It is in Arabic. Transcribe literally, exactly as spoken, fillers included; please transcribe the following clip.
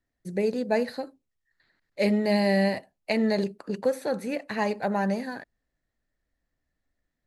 بالنسبة لي بايخة، ان ان القصة دي هيبقى معناها